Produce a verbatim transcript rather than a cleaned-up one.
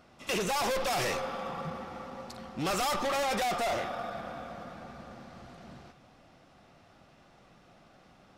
इस्तिहज़ा होता है, मजाक उड़ाया जाता है।